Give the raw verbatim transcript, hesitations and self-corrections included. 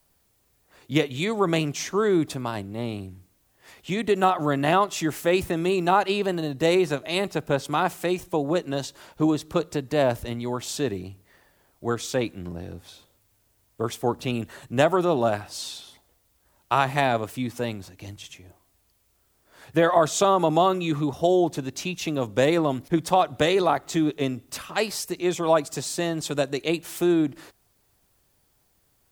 Yet you remain true to my name. You did not renounce your faith in me, not even in the days of Antipas, my faithful witness, who was put to death in your city where Satan lives. Verse fourteen, nevertheless, I have a few things against you. There are some among you who hold to the teaching of Balaam, who taught Balak to entice the Israelites to sin so that they ate food